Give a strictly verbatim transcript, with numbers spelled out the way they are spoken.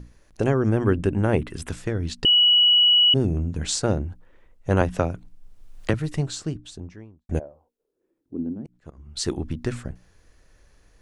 Then I remembered that night is the fairies' day, moon their sun, and I thought, everything sleeps and dreams now. When the night comes, it will be different.